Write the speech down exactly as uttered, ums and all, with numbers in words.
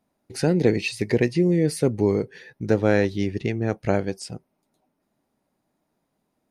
Александрович загородил ее собою, давая ей время оправиться.